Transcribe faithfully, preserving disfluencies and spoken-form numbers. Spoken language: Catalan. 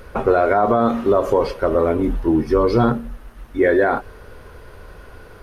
Aplegava la fosca de la nit plujosa, i allà